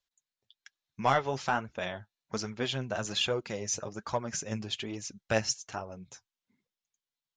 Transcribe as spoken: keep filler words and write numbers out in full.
Marvel Fanfare was envisioned as a showcase of the comics industry's best talent.